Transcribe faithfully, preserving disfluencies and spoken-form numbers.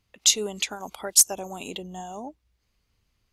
two internal parts that I want you to know.